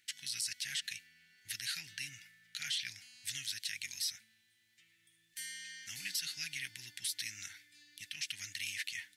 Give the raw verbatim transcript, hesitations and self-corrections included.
затяжку за затяжкой, выдыхал дым, кашлял, вновь затягивался. На улицах лагеря было пустынно, не то что в Андреевке,